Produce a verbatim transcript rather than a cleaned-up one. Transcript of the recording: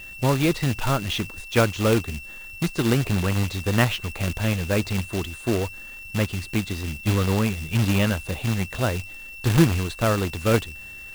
While yet in partnership with Judge Logan, Mister Lincoln went into the national campaign of eighteen forty-four, making speeches in Illinois and Indiana for Henry Clay, to whom he was thoroughly devoted.